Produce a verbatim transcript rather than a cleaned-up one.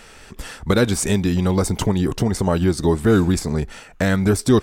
But that just ended, you know, less than twenty, twenty some odd years ago, very recently. And they're still